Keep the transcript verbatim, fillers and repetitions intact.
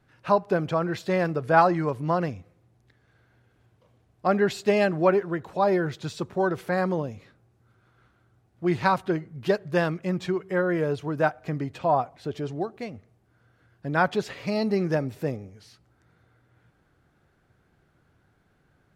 Help them to understand the value of money. Understand what it requires to support a family. We have to get them into areas where that can be taught, such as working, and not just handing them things.